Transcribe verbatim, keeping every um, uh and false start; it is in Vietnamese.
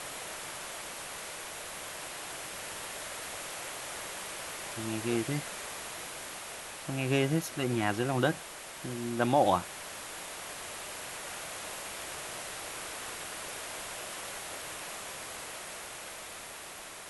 Nghe ghê thế. Sao nghe ghê thế? Lại nhà dưới lòng đất. Ra mộ à?